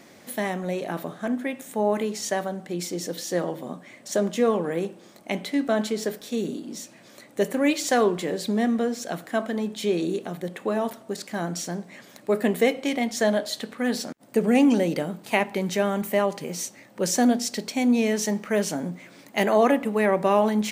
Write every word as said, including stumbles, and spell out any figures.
A family of one hundred forty-seven pieces of silver, some jewelry, and two bunches of keys. The three soldiers, members of Company G of the twelfth Wisconsin, were convicted and sentenced to prison. The ringleader, Captain John Feltis, was sentenced to ten years in prison and ordered to wear a ball and